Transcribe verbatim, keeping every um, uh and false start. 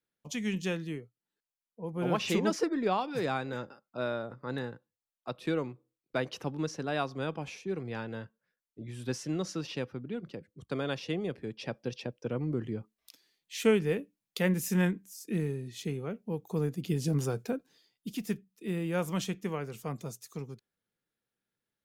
güncelliyor. O böyle Ama şeyi çubuk... nasıl biliyor abi yani e, hani atıyorum ben kitabı mesela yazmaya başlıyorum yani. Yüzdesini nasıl şey yapabiliyorum ki? Muhtemelen şey mi yapıyor? Chapter chapter'a mı bölüyor? Şöyle kendisinin e, şeyi var. O konuya da geleceğim zaten. İki tip e, yazma şekli vardır fantastik kurguda.